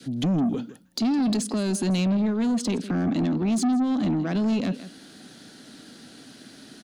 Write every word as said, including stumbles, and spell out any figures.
Do. Do disclose the name of your real estate firm in a reasonable and readily